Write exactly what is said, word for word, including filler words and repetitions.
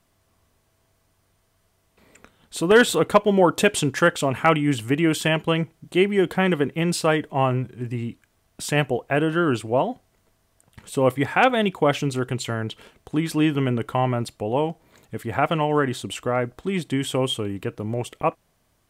So there's a couple more tips and tricks on how to use video sampling. Gave you a kind of an insight on the sample editor as well. So if you have any questions or concerns, please leave them in the comments below. If you haven't already subscribed, please do so so you get the most up